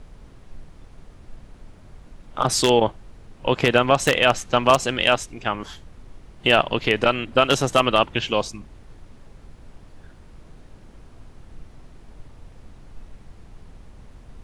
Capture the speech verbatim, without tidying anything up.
Ach so. Okay, dann war es der erste, dann war es im ersten Kampf. Ja, okay, dann, dann ist das damit abgeschlossen.